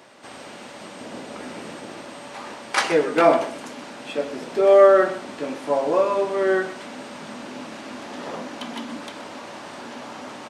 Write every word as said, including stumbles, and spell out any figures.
Okay, we're going. Shut this door, don't fall over.